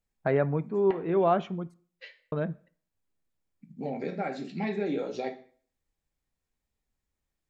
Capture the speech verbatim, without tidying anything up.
Aí é muito, eu acho muito, né? Bom, verdade. Mas aí, ó, já